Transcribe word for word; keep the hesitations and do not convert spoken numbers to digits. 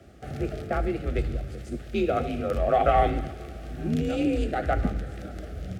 Da will ich mir wirklich absetzen. Die da, die da, da, da. Nee, da, da kann ich.